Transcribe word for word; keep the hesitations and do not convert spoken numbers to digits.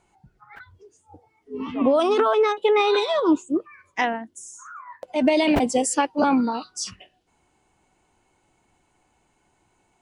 Bu oyunları oynarken eğleniyor musun? Evet. Ebelemece, saklambaç.